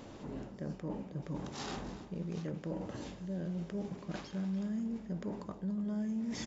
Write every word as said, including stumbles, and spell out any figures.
the book the book maybe the book the book got some line the book got no lines